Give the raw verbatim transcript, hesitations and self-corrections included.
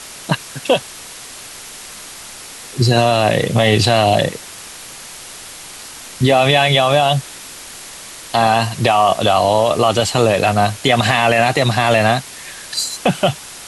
ใช่ไม่ใช่ยอมยังยอมยังอ่าเดี๋ยวเดี๋ยวเราจะเฉลยแล้วนะเตรียมฮาเลยนะเตรียมฮาเลยนะ